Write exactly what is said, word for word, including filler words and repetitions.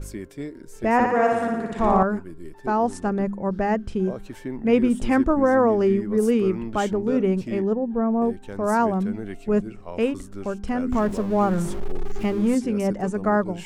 Bad breath from catarrh, foul stomach, or bad teeth may be temporarily relieved by diluting a little bromochloralum with eight or ten parts of water and using it as a gargle.